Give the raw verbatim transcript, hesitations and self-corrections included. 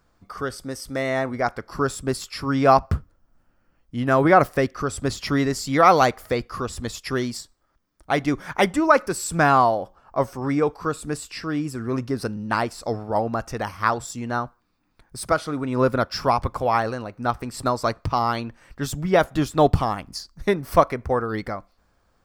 Christmas, man. We got the Christmas tree up. You know, we got a fake Christmas tree this year. I like fake Christmas trees. I do. I do like the smell of real Christmas trees. It really gives a nice aroma to the house, you know. Especially when you live in a tropical island, like nothing smells like pine. There's we have there's no pines in fucking Puerto Rico.